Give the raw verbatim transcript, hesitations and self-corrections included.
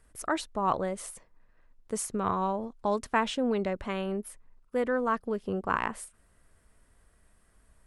are spotless. The small, old-fashioned window panes glitter like looking glass.